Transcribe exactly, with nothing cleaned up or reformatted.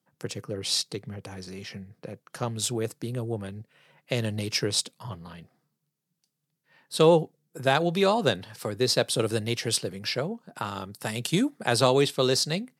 particular stigmatization that comes with being a woman and a naturist online. So that will be all then for this episode of the Naturist Living Show. Um, thank you, as always, for listening.